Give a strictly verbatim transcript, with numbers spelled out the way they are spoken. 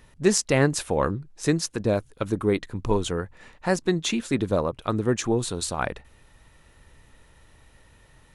This dance form, since the death of the great composer, has been chiefly developed on the virtuoso side.